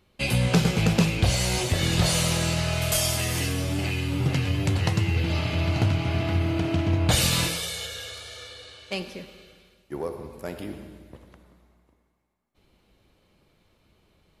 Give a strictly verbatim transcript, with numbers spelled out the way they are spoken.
Thank you. You're welcome. Thank you.